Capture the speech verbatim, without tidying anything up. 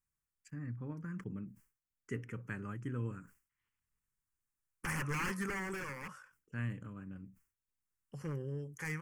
ใช่เพราะว่าบ้านผมมันเจ็ดกับแปดร้อยกิโลอ่ะแปดร้อยกิโลเลยเหรอใช่ประมาณนั้นโอ้โหไกล